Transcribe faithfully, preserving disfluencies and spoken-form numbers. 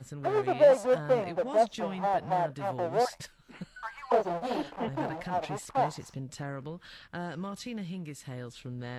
And where he is. Um, it was joined but now divorced. They've had a country split. It's been terrible. Uh, Martina Hingis hails from there.